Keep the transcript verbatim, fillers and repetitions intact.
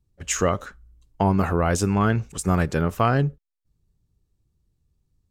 a truck on the horizon line was not identified.